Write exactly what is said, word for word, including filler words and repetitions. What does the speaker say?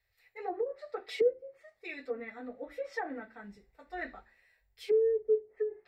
でももうちょっと休日っていうとね、あのオフィシャルな感じ。例えば休日